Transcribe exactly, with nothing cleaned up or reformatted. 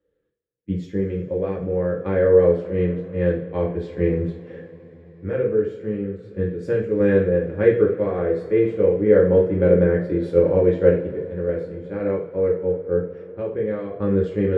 be streaming a lot more I R L streams and office streams, metaverse streams into Decentraland and Hyperfy, Spatial. We are multi-meta maxis, so always try to keep it interesting. Shout out Colorful for helping out on the stream.